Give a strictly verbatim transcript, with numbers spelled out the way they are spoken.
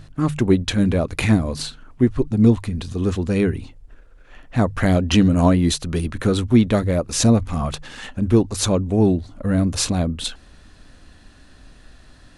After we'd turned out the cows, we put the milk into the little dairy. How proud Jim and I used to be because we dug out the cellar part and built the sod wall around the slabs.